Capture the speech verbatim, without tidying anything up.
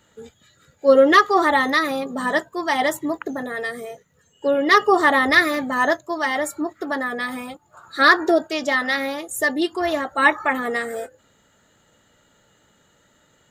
Corona को हराना है, भारत को वायरस मुक्त बनाना है। कोरोना को हराना है, भारत को वायरस मुक्त बनाना है। हाथ धोते जाना है, सभी को यह पाठ पढ़ाना है।